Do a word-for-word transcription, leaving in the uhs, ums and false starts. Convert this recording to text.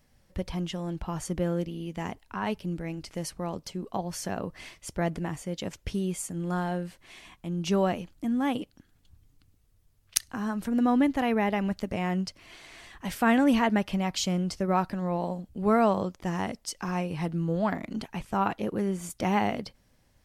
potential and possibility that I can bring to this world to also spread the message of peace and love and joy and light. Um, from the moment that I read I'm with the band, I finally had my connection to the rock and roll world that I had mourned. I thought it was dead.